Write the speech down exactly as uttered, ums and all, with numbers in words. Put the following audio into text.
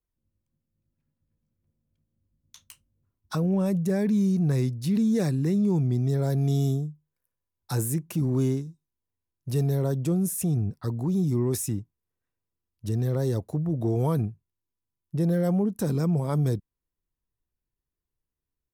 Àwọn adarí Nàìjíríà lẹ́yìn òmìnira ní Azikiwe, Jẹ́nẹ́rà Johnson Aguiyi Ironsi, Jẹ́nẹ́rà Yakubu Gowon, Jẹ́nẹ́rà Murtala Mohammed,